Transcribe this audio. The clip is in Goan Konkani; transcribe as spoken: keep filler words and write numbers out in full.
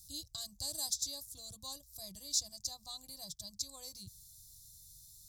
ही आंतरराष्ट्रीय फ्लोरबॉल फेडरेशनाच्या वांगडी राष्ट्रांची वळेरी.